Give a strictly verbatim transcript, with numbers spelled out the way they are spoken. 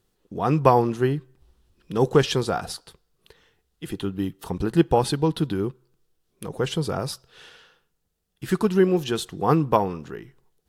one boundary, no questions asked. If it would be completely possible to do, no questions asked. If you could remove just one boundary